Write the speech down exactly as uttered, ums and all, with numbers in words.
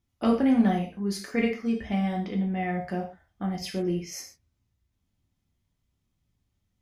Opening Night was critically panned in America on its release.